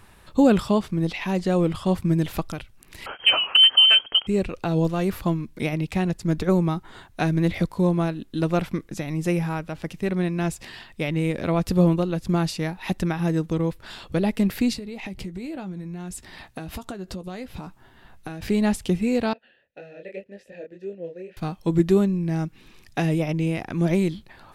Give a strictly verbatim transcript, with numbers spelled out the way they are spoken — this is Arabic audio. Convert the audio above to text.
هو الخوف من الحاجة والخوف من الفقر. كثير وظائفهم يعني كانت مدعومة من الحكومة لظرف يعني زي هذا، فكثير من الناس يعني رواتبهم ظلت ماشية حتى مع هذه الظروف. ولكن في شريحة كبيرة من الناس فقدت وظائفها. في ناس كثيرة لقت نفسها بدون وظيفة وبدون يعني معيل،